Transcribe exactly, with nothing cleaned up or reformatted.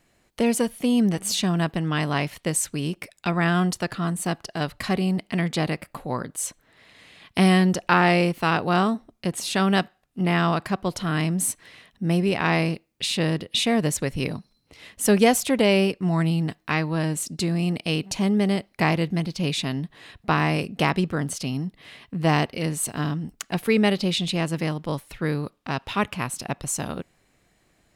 There's a theme that's shown up in my life this week around the concept of cutting energetic cords. And I thought, well, it's shown up now a couple times. Maybe I should share this with you. So yesterday morning, I was doing a ten minute guided meditation by Gabby Bernstein. That is um, a free meditation she has available through a podcast episode.